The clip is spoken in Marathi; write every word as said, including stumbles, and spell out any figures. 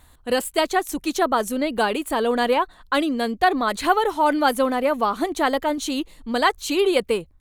रस्त्याच्या चुकीच्या बाजूने गाडी चालवणाऱ्या आणि नंतर माझ्यावर हॉर्न वाजवणाऱ्या वाहनचालकांची मला चीड येते.